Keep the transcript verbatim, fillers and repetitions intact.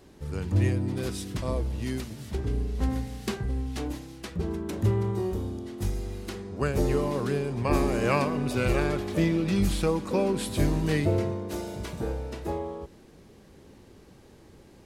The nearness of you when you're in my arms and I feel you so close to me.